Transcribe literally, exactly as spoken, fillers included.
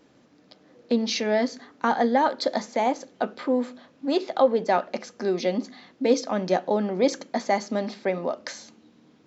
Insurers are allowed to assess, approve with or without exclusions based on their own risk assessment frameworks.